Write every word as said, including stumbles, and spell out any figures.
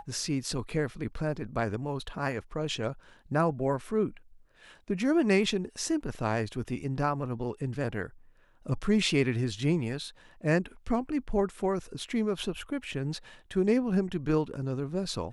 The seed so carefully planted by the Most High of Prussia now bore fruit. The German nation sympathized with the indomitable inventor, appreciated his genius, and promptly poured forth a stream of subscriptions to enable him to build another vessel.